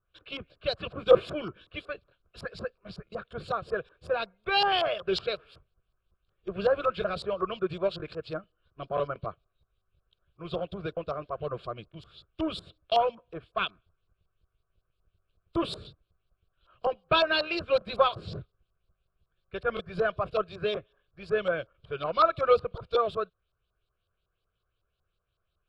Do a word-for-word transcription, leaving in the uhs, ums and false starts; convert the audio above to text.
qui, qui attire plus de foule, qui fait. Il n'y a que ça, c'est la guerre des chefs. Et vous avez vu notre génération, le nombre de divorces des chrétiens, n'en parlons même pas. Nous aurons tous des comptes à rendre par rapport à nos familles, tous, tous, hommes et femmes. Tous. On banalise le divorce. Quelqu'un me disait, un pasteur disait, disait mais c'est normal que notre pasteur soit...